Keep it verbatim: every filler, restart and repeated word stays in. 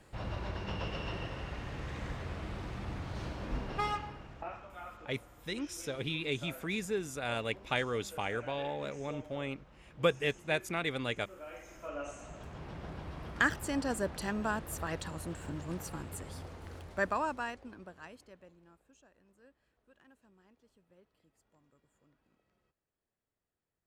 I think so. He he freezes uh, like Pyro's fireball at one point, but it, that's not even like a. achtzehnter September zweitausendfünfundzwanzig. Bei Bauarbeiten im Bereich der Berliner Fischerinsel wird eine vermeintliche Weltkriegsbombe gefunden.